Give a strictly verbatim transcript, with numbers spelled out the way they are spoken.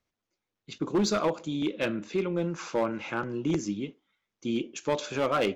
Ich begrüße auch die Empfehlungen von Herrn Liese, die Sportfischerei